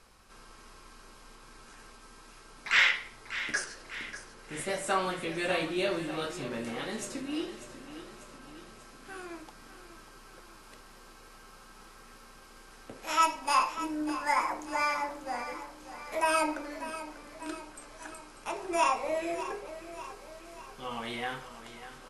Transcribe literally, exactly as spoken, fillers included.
Does that sound like a good idea? Would you like some bananas to eat? Oh yeah?